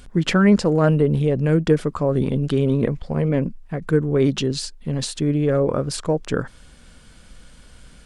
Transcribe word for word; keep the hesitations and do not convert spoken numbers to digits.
Returning to London, he had no difficulty in gaining employment at good wages in a studio of a sculptor.